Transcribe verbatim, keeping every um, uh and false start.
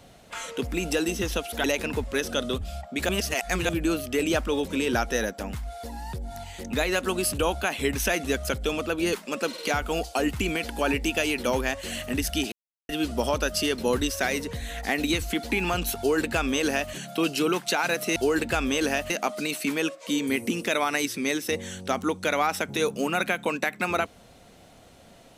तो प्लीज़ जल्दी से सब्सक्राइब आइकन को प्रेस कर दो, बिकॉज मैं वीडियोस डेली आप लोगों के लिए लाते रहता हूँ। गाइज आप लोग इस डॉग का हेड साइज देख सकते हो, मतलब ये मतलब क्या कहूँ अल्टीमेट क्वालिटी का ये डॉग है एंड इसकी हेड भी बहुत अच्छी है, बॉडी साइज एंड ये फिफ्टीन मंथ्स ओल्ड का मेल है। तो जो लोग चाह रहे थे ओल्ड का मेल है अपनी फीमेल की मेटिंग करवाना इस मेल से, तो आप लोग करवा सकते हो। ओनर का कॉन्टैक्ट नंबर आप